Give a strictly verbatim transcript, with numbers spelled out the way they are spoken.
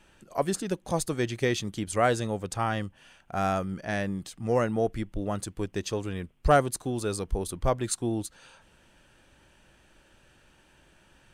Obviously, the cost of education keeps rising over time, um, and more and more people want to put their children in private schools as opposed to public schools.